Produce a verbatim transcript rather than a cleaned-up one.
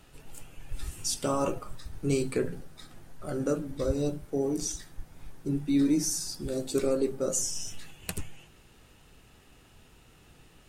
Stark naked, under bare poles, in puris naturalibus.